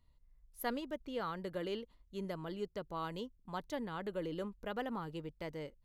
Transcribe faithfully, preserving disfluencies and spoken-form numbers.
சமீபத்திய ஆண்டுகளில், இந்த மல்யுத்த பாணி மற்ற நாடுகளிலும் பிரபலமாகிவிட்டது.